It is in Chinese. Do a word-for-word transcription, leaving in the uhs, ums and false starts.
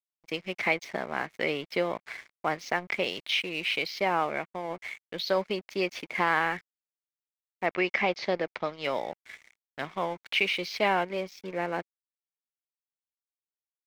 经会开车嘛，所以就晚上可以去学校，然后有时候会接其他还不会开车的朋友，然后去学校练习啦啦